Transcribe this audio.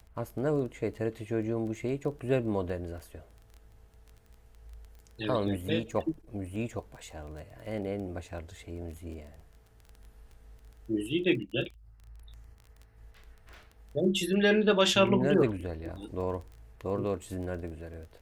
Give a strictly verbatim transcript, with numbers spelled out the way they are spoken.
Aslında bu şey T R T Çocuğun bu şeyi çok güzel bir modernizasyon. Evet, ama evet, müziği evet. çok müziği çok başarılı ya. En en başarılı şeyi müziği yani. Müziği de güzel. Ben çizimlerini de başarılı buluyorum. Çizimler de güzel ya. Doğru. Doğru doğru çizimler de güzel evet.